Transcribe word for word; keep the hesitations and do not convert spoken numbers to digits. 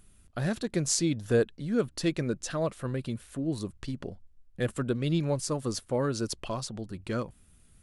I have to concede that you have taken the talent for making fools of people, and for demeaning oneself as far as it's possible to go.